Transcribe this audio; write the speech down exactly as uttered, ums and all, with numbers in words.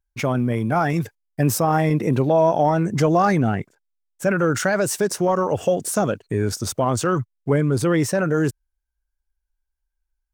on May ninth and signed into law on July ninth. Senator Travis Fitzwater of Holt Summit is the sponsor when Missouri Senators